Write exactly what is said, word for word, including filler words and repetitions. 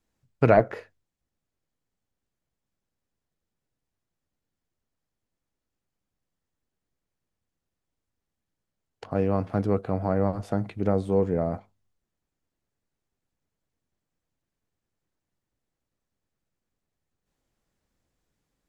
Prag. Hayvan. Hadi bakalım, hayvan sanki biraz zor ya.